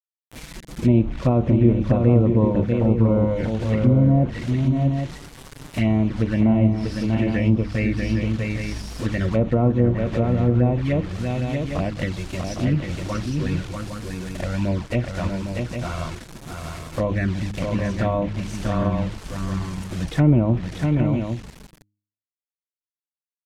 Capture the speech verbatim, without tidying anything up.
make cloud computing available over internet, internet, and with a nice, with a nice interface, interface within a web browser, web browser that yet, that yet. But as you can see, once a remote desktop, desktop program can install, install from the terminal, the terminal.